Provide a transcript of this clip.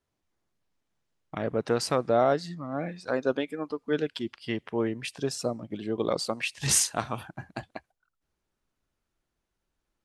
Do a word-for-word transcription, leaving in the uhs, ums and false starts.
Aí bateu a saudade, mas ainda bem que eu não tô com ele aqui, porque, pô, ia me estressar, mano. Aquele jogo lá só me estressava.